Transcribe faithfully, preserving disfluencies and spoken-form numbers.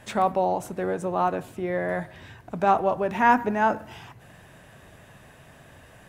trouble, so there was a lot of fear about what would happen. Now,